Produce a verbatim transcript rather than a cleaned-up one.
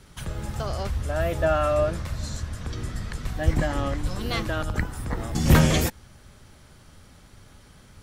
Oo. Lie down. Lie down. Lie down. Okay.